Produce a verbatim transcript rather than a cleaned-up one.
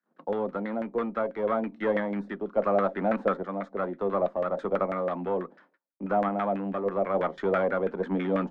o tenint en compte que Bankia i l'Institut Català de Finances, que són els creditors de la Federació Catalana d'Handbol, demanaven un valor de reversió de gairebé tres milions